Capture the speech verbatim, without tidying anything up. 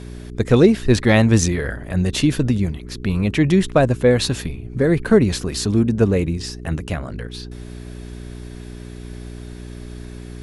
The Caliph, his Grand Vizier, and the chief of the eunuchs, being introduced by the fair Safie, very courteously saluted the ladies and the calendars.